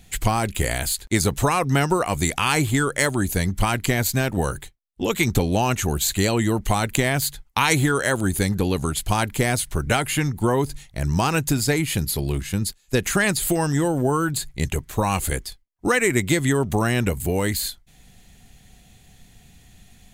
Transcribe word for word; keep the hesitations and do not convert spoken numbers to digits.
Podcast is a proud member of the I Hear Everything Podcast Network. Looking to launch or scale your podcast? I Hear Everything delivers podcast production, growth, and monetization solutions that transform your words into profit. Ready to give your brand a voice?